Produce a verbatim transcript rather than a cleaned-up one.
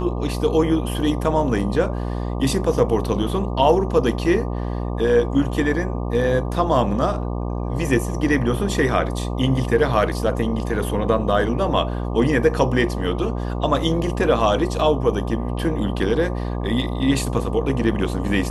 işte o süreyi tamamlayınca yeşil pasaport alıyorsun. Avrupa'daki e, ülkelerin e, tamamına vizesiz girebiliyorsun, şey hariç, İngiltere hariç. Zaten İngiltere sonradan da ayrıldı ama o yine de kabul etmiyordu. Ama İngiltere hariç Avrupa'daki bütün ülkelere e, yeşil pasaportla girebiliyorsun, vize